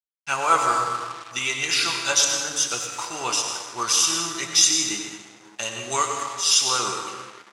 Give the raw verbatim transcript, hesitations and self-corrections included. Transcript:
However, the initial estimates of cost were soon exceeded and work slowed.